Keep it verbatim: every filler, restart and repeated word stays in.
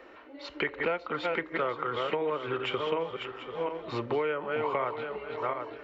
Спектакль, спектакль, соло для часов с боем ухады.